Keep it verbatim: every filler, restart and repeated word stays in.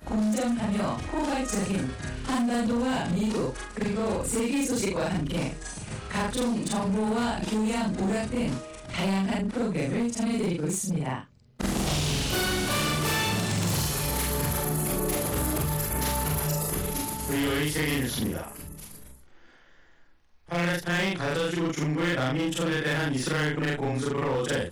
공정하며 포괄적인 한반도와 미국 그리고 세계 소식과 함께 각종 정보와 교양, 오락 등 다양한 프로그램을 전해드리고 있습니다. 브이오에이 세계뉴스입니다. 팔레스타인 가자지구 중부의 난민촌에 대한 이스라엘군의 공습으로 어제